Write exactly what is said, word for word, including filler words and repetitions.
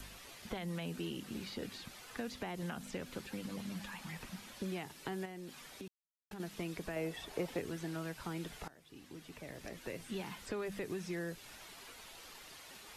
then maybe you should go to bed and not stay up till three in the morning tying ribbon. Yeah, and then you kind of think about if it was another kind of party, would you care about this? Yeah. So if it was your